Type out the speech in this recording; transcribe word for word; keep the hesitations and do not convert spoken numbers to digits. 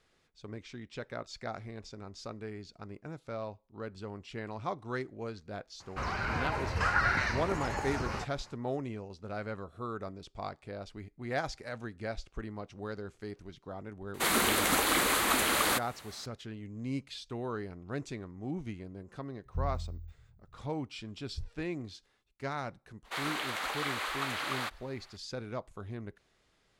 So make sure you check out Scott Hanson on Sundays on the N F L Red Zone channel. How great was that story? I mean, that was one of my favorite testimonials that I've ever heard on this podcast. We we ask every guest pretty much where their faith was grounded, where it was. Scott's was such a unique story on renting a movie and then coming across a, a coach and just things, God completely putting things in place to set it up for him to